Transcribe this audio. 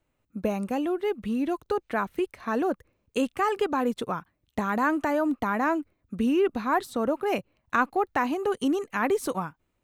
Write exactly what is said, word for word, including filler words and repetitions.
ᱵᱮᱝᱜᱟᱞᱳᱨ ᱨᱮ ᱵᱷᱤᱲ ᱚᱠᱛᱚ ᱴᱨᱟᱯᱷᱤᱠ ᱦᱟᱞᱚᱛ ᱮᱠᱟᱞ ᱜᱮ ᱵᱟᱹᱲᱤᱡᱚᱜᱼᱟ ᱾ ᱴᱟᱲᱟᱝ ᱛᱟᱭᱚᱢ ᱴᱟᱲᱟᱝ ᱵᱷᱤᱲᱼᱵᱷᱟᱲ ᱥᱚᱲᱚᱠ ᱨᱮ ᱟᱠᱚᱴ ᱛᱟᱦᱮᱱ ᱫᱚ ᱤᱧᱤᱧ ᱟᱹᱲᱤᱥᱚᱜᱼᱟ ᱾